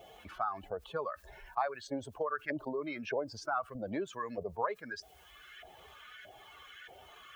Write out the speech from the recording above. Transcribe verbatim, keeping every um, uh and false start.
He found her killer. Eyewitness News reporter Kim Kalunian joins us now from the newsroom with a break in this.